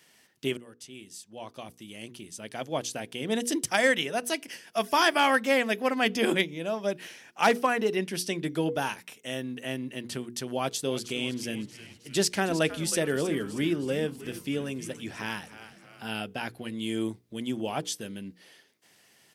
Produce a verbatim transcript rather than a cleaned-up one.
David Ortiz walk off the Yankees. Like, I've watched that game in its entirety. That's like a five-hour game. Like, what am I doing? You know, but I find it interesting to go back and and and to to watch those watch games those games and, and just kind of like you said earlier, relive the feelings that you had uh, back when you when you watched them. And